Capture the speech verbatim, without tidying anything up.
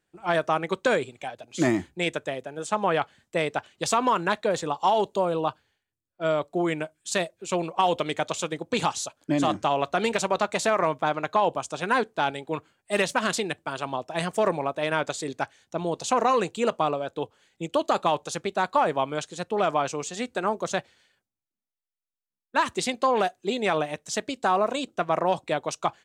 ajetaan niin kuin töihin käytännössä niin. niitä teitä, niitä samoja teitä ja samannäköisillä autoilla ö, kuin se sun auto, mikä tuossa niin kuin pihassa niin, saattaa niin. olla, tai minkä sä voit hakea seuraavan päivänä kaupasta, se näyttää niin kuin edes vähän sinne päin samalta, eihän formulat ei näytä siltä tai muuta, se on rallin kilpailuetu, niin tota kautta se pitää kaivaa myöskin se tulevaisuus, ja sitten onko se lähtisin tolle linjalle, että se pitää olla riittävän rohkea, koska